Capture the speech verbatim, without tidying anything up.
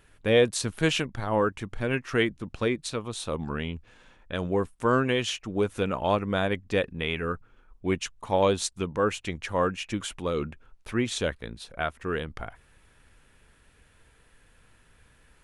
They had sufficient power to penetrate the plates of a submarine and were furnished with an automatic detonator which caused the bursting charge to explode three seconds after impact.